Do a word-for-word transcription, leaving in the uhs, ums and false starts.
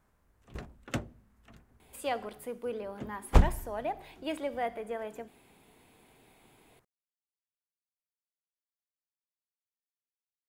Все огурцы были у нас в рассоле. Если вы это делаете